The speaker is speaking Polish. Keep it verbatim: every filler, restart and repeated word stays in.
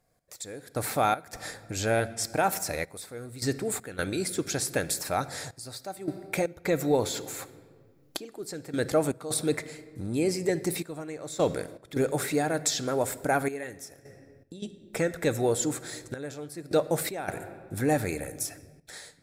to fakt, że sprawca jako swoją wizytówkę na miejscu przestępstwa zostawił kępkę włosów. Kilkucentymetrowy kosmyk niezidentyfikowanej osoby, który ofiara trzymała w prawej ręce i kępkę włosów należących do ofiary w lewej ręce.